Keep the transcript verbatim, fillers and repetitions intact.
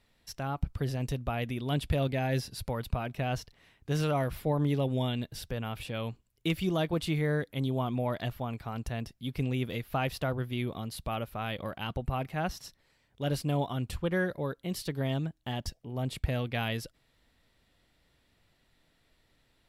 Stop, presented by the Lunch Pail Guys Sports Podcast. This is our Formula One spin-off show. If you like what you hear and you want more F one content, you can leave a five-star review on Spotify or Apple Podcasts. Let us know on Twitter or Instagram at Lunch Pail Guys.